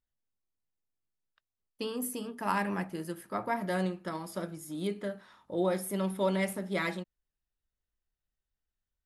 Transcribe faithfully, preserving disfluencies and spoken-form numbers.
Sim, sim, claro, Matheus. Eu fico aguardando então a sua visita, ou se não for nessa viagem.